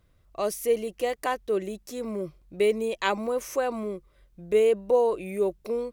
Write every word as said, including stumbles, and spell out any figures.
Oselike katoliki mu beni amue fuemu bebo yokun